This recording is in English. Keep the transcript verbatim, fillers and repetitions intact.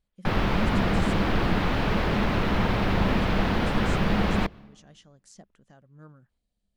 which I shall accept without a murmur.